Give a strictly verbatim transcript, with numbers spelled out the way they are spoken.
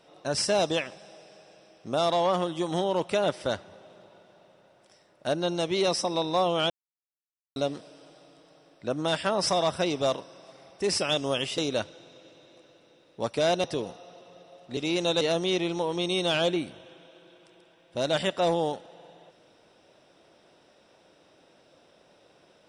السابع ما رواه الجمهور كافة أن النبي صلى الله عليه وسلم لما حاصر خيبر تسعا وعشرين وكانت لرين لأمير المؤمنين علي فلحقه